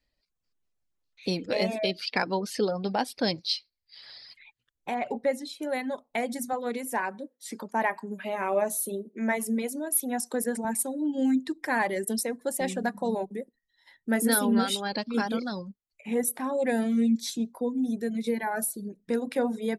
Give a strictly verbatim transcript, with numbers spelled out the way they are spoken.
E, é... e ficava oscilando bastante. É, o peso chileno é desvalorizado, se comparar com o real, assim, mas mesmo assim as coisas lá são muito caras. Não sei o que você achou da Colômbia, mas não, assim, lá não era caro, não. Restaurante, comida no geral, assim, pelo que eu vi, é